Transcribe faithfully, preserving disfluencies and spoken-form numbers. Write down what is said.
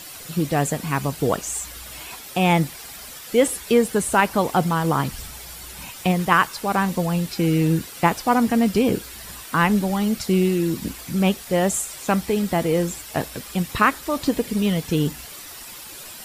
who doesn't have a voice. And this is the cycle of my life. And that's what I'm going to, that's what I'm going to do. I'm going to make this something that is uh, impactful to the community